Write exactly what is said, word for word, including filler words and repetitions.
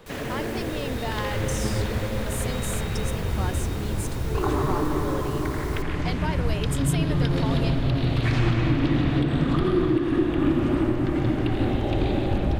I'm thinking that since Disney Plus needs to reach profitability, and by the way, it's insane that they're calling it.